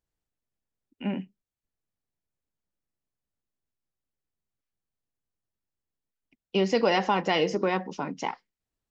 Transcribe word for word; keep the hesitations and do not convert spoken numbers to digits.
嗯有些国家放假，有些国家不放假。